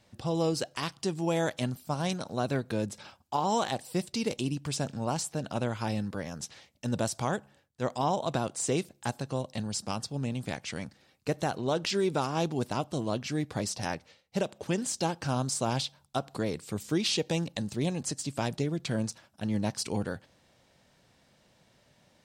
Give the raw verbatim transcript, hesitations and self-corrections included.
polos, activewear, and fine leather goods, all at fifty to eighty percent less than other high-end brands. And the best part? They're all about safe, ethical, and responsible manufacturing. Get that luxury vibe without the luxury price tag. Hit up quince.com slash upgrade for free shipping and three sixty-five day returns on your next order.